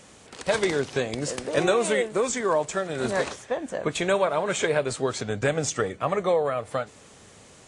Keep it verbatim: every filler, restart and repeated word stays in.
heavier things, and those are those are your alternatives. They're expensive. But you know what? I want to show you how this works and to demonstrate. I'm going to go around front.